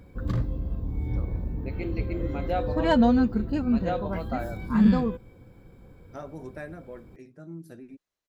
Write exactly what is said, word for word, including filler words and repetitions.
लेकिन लेकिन मजा बहुत सूर्या 너는 그렇게 해보면 될 것 같아. 안 더울 हाँ वो होता है ना, बॉडी एकदम शरीर